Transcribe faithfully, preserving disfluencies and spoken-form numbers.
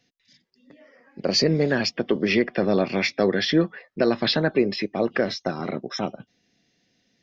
Recentment ha estat objecte de la restauració de la façana principal que està arrebossada.